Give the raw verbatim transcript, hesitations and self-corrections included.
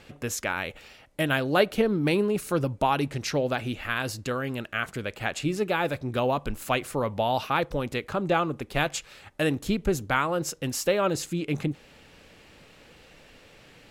this guy. And I like him mainly for the body control that he has during and after the catch. He's a guy that can go up and fight for a ball, high point it, come down with the catch, and then keep his balance and stay on his feet and can